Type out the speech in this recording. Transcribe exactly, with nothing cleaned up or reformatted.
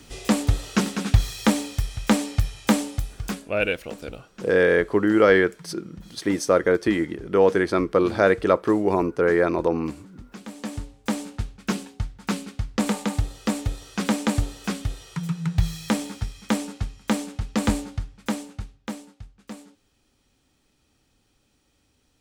Vad är det för någonting då? Eh, Cordura är ju ett slitstarkare tyg. Du har till exempel Herkila Pro Hunter är en av de.